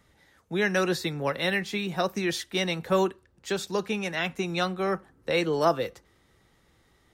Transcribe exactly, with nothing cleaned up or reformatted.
We are noticing more energy, healthier skin and coat, just looking and acting younger. They love it.